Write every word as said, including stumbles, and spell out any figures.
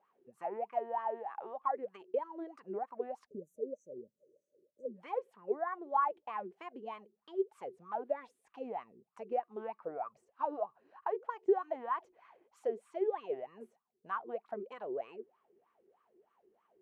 Part of the inland northwest Cretaceous. This worm-like amphibian eats its mother's skin to get microbes. Oh, I clicked on that. Sicilians, not like from Italy,